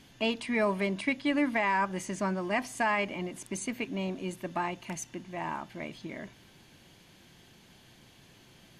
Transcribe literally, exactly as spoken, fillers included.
Atrioventricular valve. This is on the left side, and its specific name is the bicuspid valve right here.